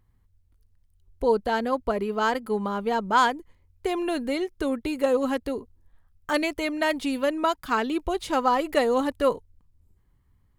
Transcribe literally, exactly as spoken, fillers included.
પોતાનો પરિવાર ગુમાવ્યા બાદ તેમનું દિલ તૂટી ગયું હતું અને તેમના જીવનમાં ખાલીપો છવાઈ ગયો હતો.